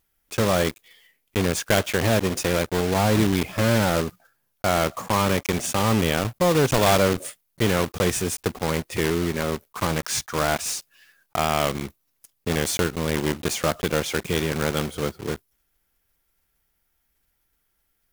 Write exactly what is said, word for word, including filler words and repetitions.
to like, you know, scratch your head and say like, well, why do we have uh, chronic insomnia? Well, there's a lot of, you know, places to point to, you know, chronic stress. Um, you know, certainly we've disrupted our circadian rhythms with, with